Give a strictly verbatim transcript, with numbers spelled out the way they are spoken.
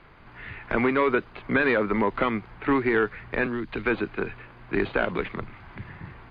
And we know that many of them will come through here en route to visit the, the establishment.